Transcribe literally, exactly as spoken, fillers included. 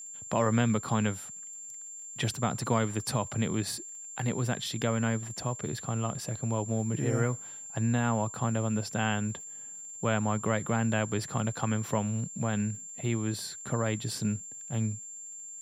but I remember kind of just about to go over the top, and it was and it was actually going over the top. It was kind of like Second World War material, yeah. and now I kind of understand where my great granddad was kind of coming from when he was courageous and and